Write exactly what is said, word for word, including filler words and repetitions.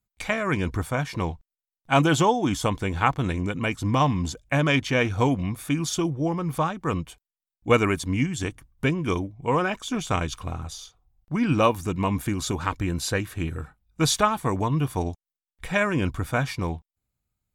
caring and professional, and there's always something happening that makes Mum's M H A home feel so warm and vibrant, whether it's music, bingo, or an exercise class. We love that Mum feels so happy and safe here. The staff are wonderful, caring and professional,